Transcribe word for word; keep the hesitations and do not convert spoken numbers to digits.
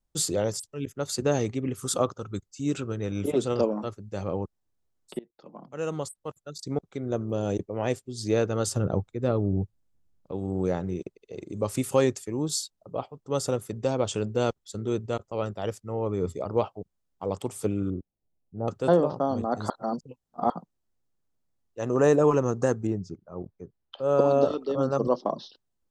بص يعني الاستثمار اللي في نفسي ده هيجيب لي فلوس اكتر بكتير من اكيد الفلوس اللي انا طبعا. احطها في الذهب او. اكيد طبعا. انا لما استثمر في نفسي ممكن لما يبقى معايا فلوس زياده مثلا او كده، او او يعني يبقى في فايض فلوس، ابقى احط مثلا في الذهب، عشان الذهب صندوق الذهب طبعا انت عارف ان هو بيبقى فيه ارباحه على طول في ال... انها ايوه بتطلع فعلا، ما معاك حق عم. بتنزلش. معاك. يعني قليل اول لما الذهب بينزل او كده. هو الدهب دايما فانا في لما الرفع اصلا.